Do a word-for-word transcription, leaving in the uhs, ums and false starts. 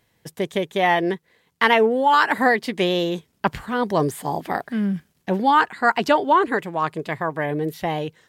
to kick in. And I want her to be a problem solver. Mm. I want her, I don't want her to walk into her room and say,